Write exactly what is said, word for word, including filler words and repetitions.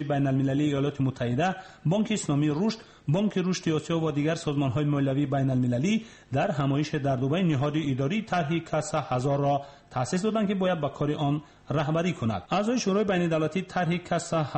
بین المللی ایالات متحده، بانک اسلامی رشد، بانک رشد آسیا و دیگر سازمان‌های مولوی بین المللی در همایش در دبی نهاد اداری طرح کسا هزار را تأسیس دادند که باید به کار آن رهبری کند. اعضای شورای بین‌الدولتی طرح کسا